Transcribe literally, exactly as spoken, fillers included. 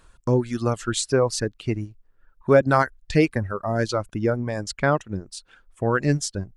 "Oh, you love her still," said Kitty, who had not taken her eyes off the young man's countenance for an instant.